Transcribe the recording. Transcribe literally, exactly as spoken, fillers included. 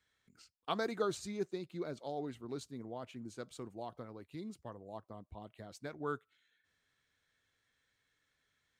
I'm Eddie Garcia. Thank you, as always, for listening and watching this episode of Locked On L A Kings, part of the Locked On Podcast Network.